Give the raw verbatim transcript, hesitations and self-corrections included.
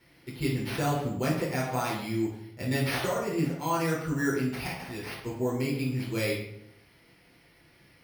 the kid himself who went to F I U and then started his on-air career in Texas before making his way